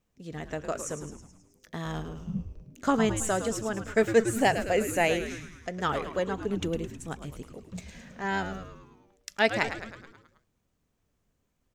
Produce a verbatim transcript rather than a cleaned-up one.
you know, they've got some um, comments, so I just want to preface that by saying, uh, no, we're not going to do it if it's not ethical. Um, okay.